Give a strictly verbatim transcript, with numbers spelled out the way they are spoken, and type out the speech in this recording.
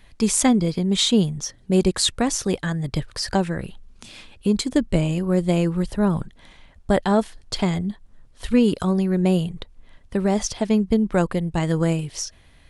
descended in machines made expressly on the Discovery into the bay where they were thrown, but of ten, three only remained, the rest having been broken by the waves.